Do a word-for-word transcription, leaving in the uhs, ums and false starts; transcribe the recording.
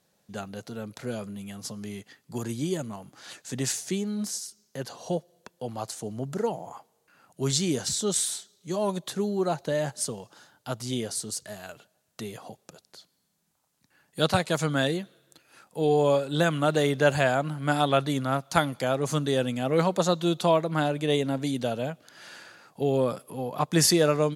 och den prövningen som vi går igenom. För det finns ett hopp om att få må bra. Och Jesus, jag tror att det är så att Jesus är det hoppet. Jag tackar för mig och lämnar dig därhän med alla dina tankar och funderingar. Och jag hoppas att du tar de här grejerna vidare och, och applicerar dem